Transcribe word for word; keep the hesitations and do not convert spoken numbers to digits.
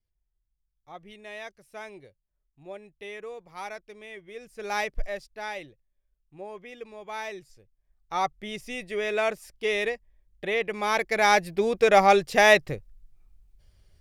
अभिनयक सङ्ग, मोन्टेरो भारतमे विल्स लाइफस्टाइल, मोविल मोबाइल्स आ पीसी ज्वेलर्स केर ट्रेडमार्क राजदूत रहल छथि।